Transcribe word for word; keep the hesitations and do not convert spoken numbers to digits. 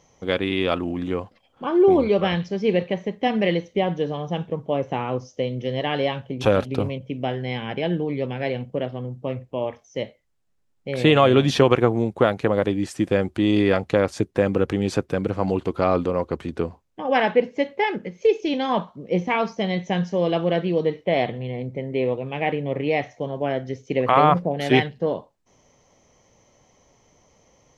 magari a luglio. Ma a luglio Comunque, penso sì, perché a settembre le spiagge sono sempre un po' esauste, in generale anche gli certo. stabilimenti balneari. A luglio magari ancora sono un po' in forze. Sì, no, io lo Eh, dicevo perché comunque anche magari di sti tempi, anche a settembre, primi di settembre fa molto caldo, no? Capito? No, guarda, per settembre, sì, sì, no, esauste nel senso lavorativo del termine, intendevo, che magari non riescono poi a gestire, perché Ah, comunque è un sì, evento